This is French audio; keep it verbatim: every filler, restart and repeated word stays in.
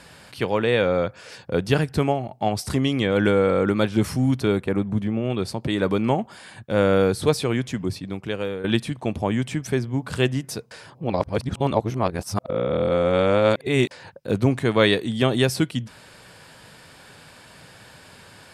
qui relaie euh, euh, directement en streaming euh, le, le match de foot euh, qui est à l'autre bout du monde sans payer l'abonnement, euh, soit sur YouTube aussi. Donc les, l'étude comprend YouTube, Facebook, Reddit, on a euh, et donc il euh, ouais, y, y, y a ceux qui